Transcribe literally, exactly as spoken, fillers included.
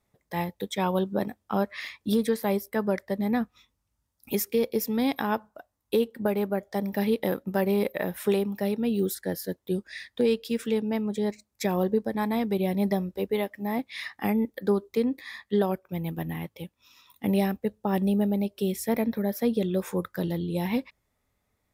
है तो चावल बना। और ये जो साइज़ का बर्तन है ना, इसके इसमें आप एक बड़े बर्तन का ही बड़े फ्लेम का ही मैं यूज़ कर सकती हूँ। तो एक ही फ्लेम में मुझे चावल भी बनाना है, बिरयानी दम पे भी रखना है, एंड दो तीन लॉट मैंने बनाए थे। एंड यहाँ पे पानी में मैंने केसर एंड थोड़ा सा येलो फूड कलर लिया है।